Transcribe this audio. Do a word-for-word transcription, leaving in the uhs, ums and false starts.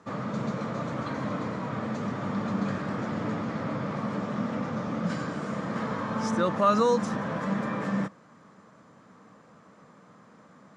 Still puzzled?